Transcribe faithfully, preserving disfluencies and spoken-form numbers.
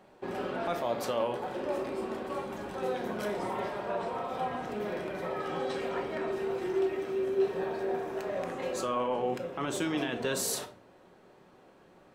I thought so. So I'm assuming that this